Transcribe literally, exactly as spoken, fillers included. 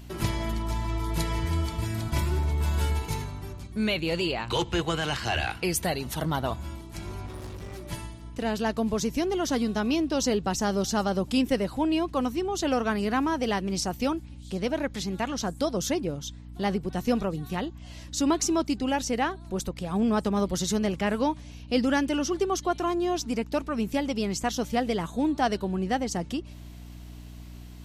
Mediodía. COPE Guadalajara. Estar informado. Tras la composición de los ayuntamientos el pasado sábado quince de junio, conocimos el organigrama de la Administración que debe representarlos a todos ellos, la Diputación Provincial. Su máximo titular será, puesto que aún no ha tomado posesión del cargo, el durante los últimos cuatro años director provincial de Bienestar Social de la Junta de Comunidades aquí,